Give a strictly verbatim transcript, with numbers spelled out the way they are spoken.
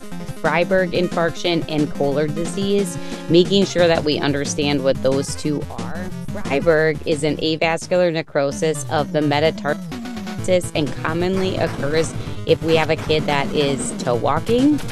Freiberg infarction and Kohler disease, making sure that we understand what those two are. Freiberg is an avascular necrosis of the metatarsus and commonly occurs if we have a kid that is toe walking